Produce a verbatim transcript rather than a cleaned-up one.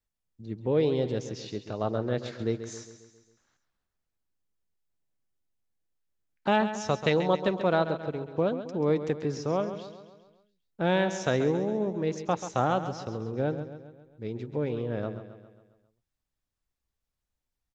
De boinha de assistir, tá lá na Netflix. É, só tem uma temporada por enquanto, oito episódios. É, saiu mês passado, se eu não me engano. Bem de boinha ela.